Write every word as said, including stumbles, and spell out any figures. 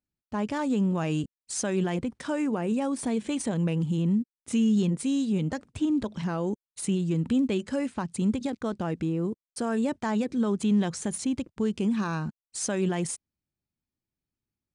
大家認為瑞麗的區位優勢非常明顯，自然資源得天獨厚，是沿邊地區發展的一個代表。在一帶一路戰略實施的背景下，瑞麗